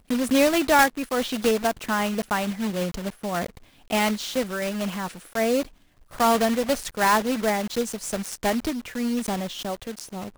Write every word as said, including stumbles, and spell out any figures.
It was nearly dark before she gave up trying to find her way to the fort, and, shivering and half afraid, crawled under the scraggly branches of some stunted trees on a sheltered slope.